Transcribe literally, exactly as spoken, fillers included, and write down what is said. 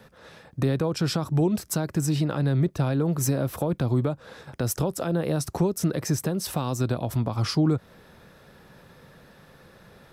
Der Deutsche Schachbund zeigte sich in einer Mitteilung sehr erfreut darüber, dass trotz einer erst kurzen Existenzphase der Offenbacher Schule